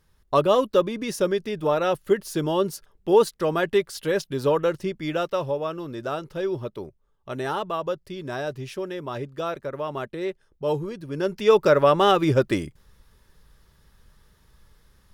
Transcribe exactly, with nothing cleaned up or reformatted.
અગાઉ તબીબી સમિતિ દ્વારા ફિટ્ઝસિમોન્સ પોસ્ટ ટ્રોમેટિક સ્ટ્રેસ ડિસઓર્ડરથી પીડાતા હોવાનું નિદાન થયું હતું અને આ બાબતથી ન્યાયાધીશોને માહિતગાર કરવા માટે બહુવિધ વિનંતીઓ કરવામાં આવી હતી.